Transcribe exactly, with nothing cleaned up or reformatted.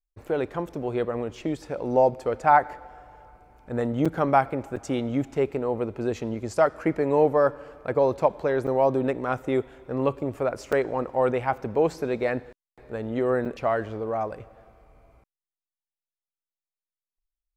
I'm fairly comfortable here, but I'm going to choose to hit a lob to attack. And then you come back into the tee and you've taken over the position. You can start creeping over like all the top players in the world do, Nick Matthew, and looking for that straight one, or they have to boast it again, and then you're in charge of the rally.